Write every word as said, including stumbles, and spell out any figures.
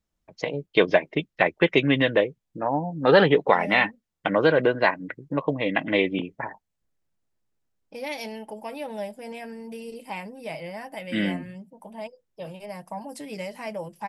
sẽ kiểu giải thích giải quyết cái nguyên nhân đấy, nó nó rất là hiệu quả nha, Ừ. và nó rất là đơn giản, nó không hề nặng nề gì cả. Thế là em cũng có nhiều người khuyên em đi khám như vậy đấy á, tại vì Ừ. um, cũng thấy kiểu như là có một chút gì đấy thay đổi